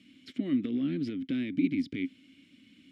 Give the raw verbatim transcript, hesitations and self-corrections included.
formed the lives of diabetes patients.